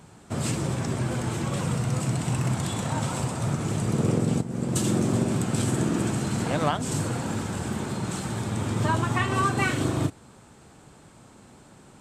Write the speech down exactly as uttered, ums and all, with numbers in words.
Yan lang. So, magkano ba?